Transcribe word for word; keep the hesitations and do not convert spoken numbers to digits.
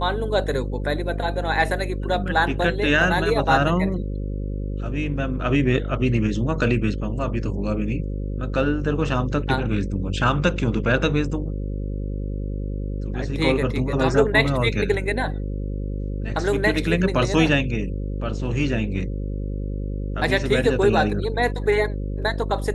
मान लूंगा तेरे को, पहले बता दे रहा हूँ। ऐसा ना कि पूरा मैं प्लान बन टिकट ले यार बना मैं लिया बता बाद रहा में हूँ, कैंसिल। अभी मैं अभी भे, अभी नहीं भेजूंगा, कल ही भेज पाऊंगा, अभी तो होगा भी नहीं। मैं कल तेरे को शाम तक टिकट हाँ भेज दूंगा, शाम तक क्यों, दोपहर तक भेज दूंगा। सुबह से ही ठीक कॉल है कर ठीक है, दूंगा तो भाई हम लोग साहब को मैं, नेक्स्ट और वीक क्या है। निकलेंगे ना। हम नेक्स्ट लोग वीक क्यों नेक्स्ट वीक निकलेंगे, निकलेंगे परसों ही ना। जाएंगे। परसों ही जाएंगे, अभी अच्छा से ठीक बैठ है, जा कोई बात तैयारी नहीं है, कर। मैं तो भैया मैं तो कब से